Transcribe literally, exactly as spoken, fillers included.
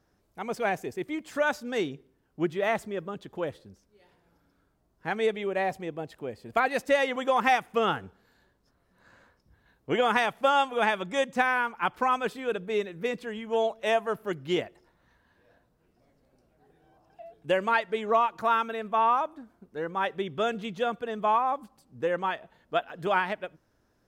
I'm just going to ask this. If you trust me, would you ask me a bunch of questions? Yeah. How many of you would ask me a bunch of questions? If I just tell you we're going to have fun, we're going to have fun, we're going to have a good time, I promise you it'll be an adventure you won't ever forget. There might be rock climbing involved. There might be bungee jumping involved. There might, but do I have to,